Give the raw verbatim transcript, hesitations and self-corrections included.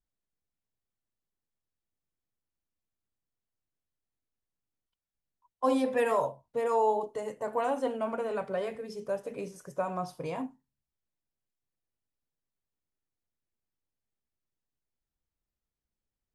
Oye, pero, pero ¿te, te acuerdas del nombre de la playa que visitaste que dices que estaba más fría?